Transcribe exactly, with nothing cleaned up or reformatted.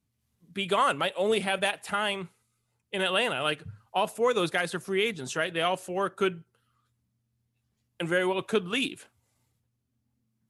be gone, might only have that time in Atlanta. Like all four of those guys are free agents, right? They all four could and very well could leave.